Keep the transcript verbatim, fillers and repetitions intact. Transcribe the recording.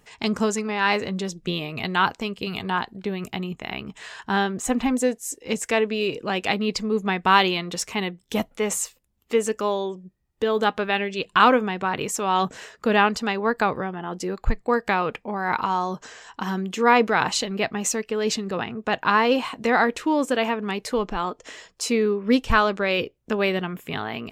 and closing my eyes and just being and not thinking and not doing anything. Um, sometimes it's it's got to be like I need to move my body and just kind of get this physical buildup of energy out of my body. So I'll go down to my workout room and I'll do a quick workout, or I'll um, dry brush and get my circulation going. But I there are tools that I have in my tool belt to recalibrate the way that I'm feeling.